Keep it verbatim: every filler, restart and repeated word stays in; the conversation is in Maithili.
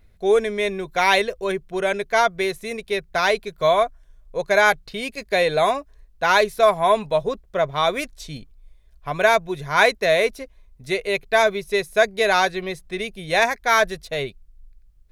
कोनमे नुकायल ओहि पुरनका बेसिनके ताकिकऽ ओकरा ठीक कयलहुँ ताहि सँ हम बहुत प्रभावित छी। हमरा बुझाइत अछि जे एकटा विशेषज्ञ राजमिस्त्रीक यैह काज छैक।